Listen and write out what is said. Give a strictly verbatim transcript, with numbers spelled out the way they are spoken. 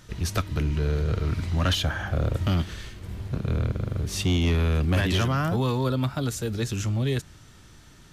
يستقبل المرشح سي مهدي جمعة. هو هو لما حل السيد رئيس الجمهورية